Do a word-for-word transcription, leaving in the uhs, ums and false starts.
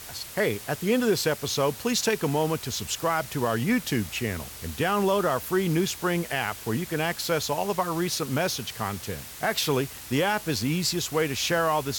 Hey, at the end of this episode, please take a moment to subscribe to our YouTube channel and download our free NewSpring app where you can access all of our recent message content. Actually, the app is the easiest way to share all this